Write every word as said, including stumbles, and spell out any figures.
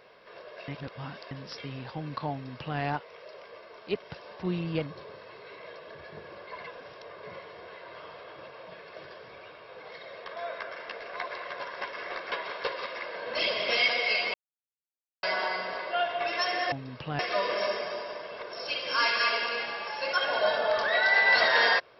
Make up against the Hong Kong player Ip Puyen. Player.